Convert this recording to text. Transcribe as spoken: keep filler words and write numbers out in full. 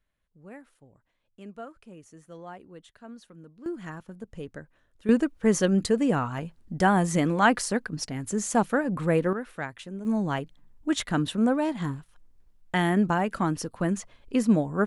Wherefore, in both cases, the light which comes from the blue half of the paper through the prism to the eye does, in like circumstances, suffer a greater refraction than the light which comes from the red half, and by consequence is more